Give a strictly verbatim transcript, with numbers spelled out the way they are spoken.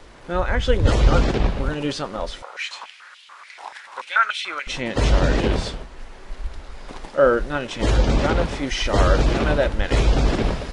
Well, actually, no, not, we're gonna do something else first. We've gotten a few enchant charges. Or, not enchant, we've gotten a few shards, we don't have that many.